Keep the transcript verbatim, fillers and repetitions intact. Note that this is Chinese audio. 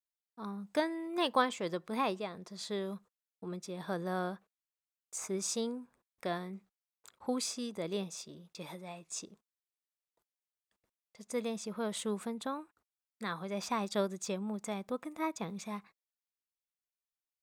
嗯，跟内观学的不太一样，就是我们结合了慈心跟呼吸的练习结合在一起。这次练习会有十五分钟，那我会在下一周的节目再多跟大家讲一下